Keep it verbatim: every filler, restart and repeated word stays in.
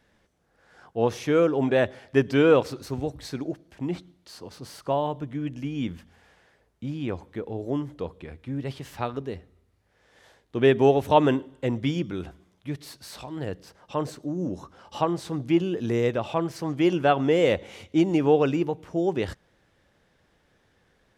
Og selv om det, det dør, så, så vokser det opp nytt, og så skaper Gud liv i dere og rundt dere. Gud er ikke ferdig. Da vi båret fram en, en Bibel, Guds sannhet, hans ord, han som vil lede, han som vil være med inn i våre liv og påvirke.